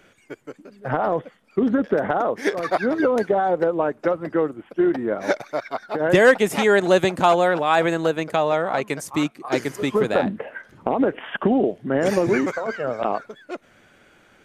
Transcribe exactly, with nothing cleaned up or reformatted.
House? Who's at the house? Like, you're the only guy that like doesn't go to the studio. Okay? Derek is here in living color, live and in living color. I can speak. I can speak Listen, for that. I'm at school, man. Like, what are you talking about?